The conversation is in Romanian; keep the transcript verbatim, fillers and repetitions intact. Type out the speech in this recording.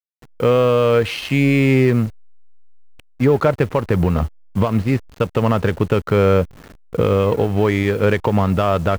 uh, și e o carte foarte bună. V-am zis săptămâna trecută că uh, o voi recomanda dacă